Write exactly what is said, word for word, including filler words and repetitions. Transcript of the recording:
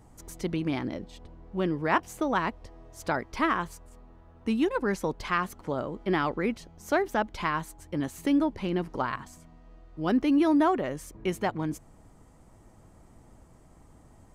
to be managed. When reps select Start Tasks, the universal task flow in Outreach serves up tasks in a single pane of glass. One thing you'll notice is that when